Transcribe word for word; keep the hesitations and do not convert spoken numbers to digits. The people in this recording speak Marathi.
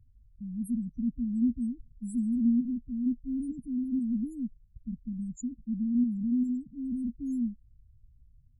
आज रात्रीपर्यंत जर मी हे काम पूर्ण केलं नाही तर कदाचित उद्या मॅडम मला ओरडतील.